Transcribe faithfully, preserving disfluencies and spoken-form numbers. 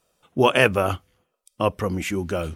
Whatever, I promise you'll go.